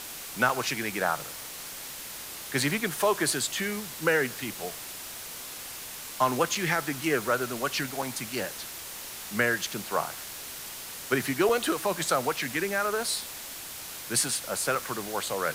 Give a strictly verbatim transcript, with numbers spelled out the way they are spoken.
not what you're gonna get out of it. Because if you can focus as two married people on what you have to give rather than what you're going to get, marriage can thrive. But if you go into it focused on what you're getting out of this, this is a setup for divorce already.